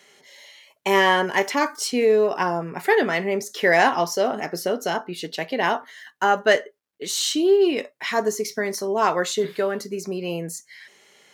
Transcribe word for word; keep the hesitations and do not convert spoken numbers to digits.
And I talked to um, a friend of mine. Her name's Kira. Also, episode's up. You should check it out. Uh, but she had this experience a lot where she would go into these meetings